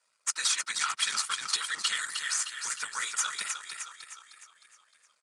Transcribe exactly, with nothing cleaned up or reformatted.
The shipping options for the different carriers with the rates updated.